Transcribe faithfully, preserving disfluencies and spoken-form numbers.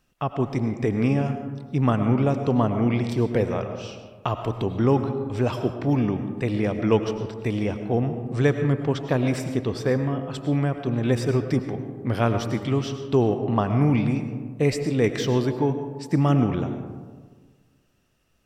Από την ταινία «Η Μανούλα, το Μανούλι και ο Πέδαρος». Από το blog βλαχοπούλου τελεία blogspot τελεία com βλέπουμε πώς καλύφθηκε το θέμα, ας πούμε, από τον Ελεύθερο Τύπο. Μεγάλος τίτλος: «Το Μανούλι έστειλε εξώδικο στη Μανούλα».